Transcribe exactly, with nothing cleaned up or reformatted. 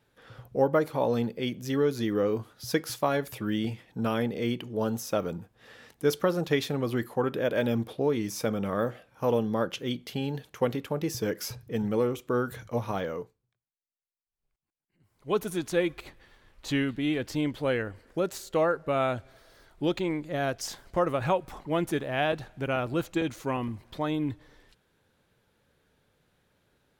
or by calling eight hundred, six five three, nine eight one seven. This presentation was recorded at an employees seminar held on March eighteenth, twenty twenty-six in Millersburg, Ohio. What does it take to be a team player? Let's start by looking at part of a help wanted ad that I lifted from Plain